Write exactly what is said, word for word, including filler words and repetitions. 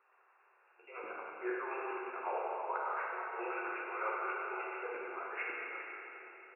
Links Abbildung, Rauchfeuer, Sprungschutz, Steuerfunktion, Fenster, Geschäfte.